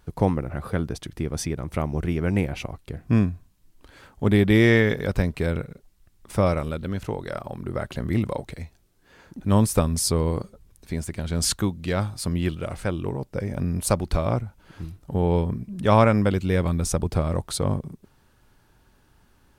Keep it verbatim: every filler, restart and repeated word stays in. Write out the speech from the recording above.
då kommer den här självdestruktiva sidan fram och river ner saker. Mm. Och det är det jag tänker föranledde min fråga om du verkligen vill vara okej. Någonstans så finns det kanske en skugga som gillrar fällor åt dig, en sabotör. Mm. Och jag har en väldigt levande sabotör också.